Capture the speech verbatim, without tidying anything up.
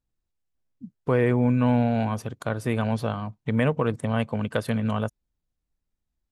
Puede uno acercarse, digamos, a, primero por el tema de comunicaciones, ¿no? A las